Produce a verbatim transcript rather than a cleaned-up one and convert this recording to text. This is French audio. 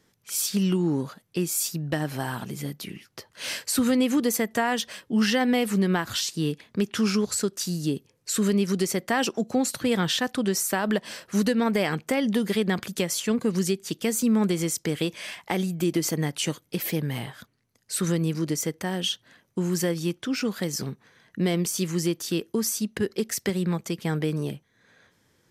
Si lourds et si bavards les adultes. Souvenez-vous de cet âge où jamais vous ne marchiez, mais toujours sautilliez. Souvenez-vous de cet âge où construire un château de sable vous demandait un tel degré d'implication que vous étiez quasiment désespéré à l'idée de sa nature éphémère. Souvenez-vous de cet âge où vous aviez toujours raison, même si vous étiez aussi peu expérimenté qu'un beignet.